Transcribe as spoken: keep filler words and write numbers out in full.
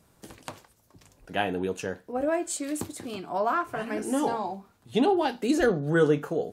The guy in the wheelchair. What do I choose between? Olaf or my Snow? You know what? These are really cool.